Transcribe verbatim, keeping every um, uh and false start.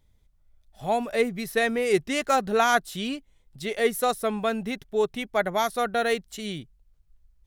हम एहि विषयमे एतेक अधलाह छी जे एहिसँ सम्बन्धित पोथी पढ़बासँ डरैत छी।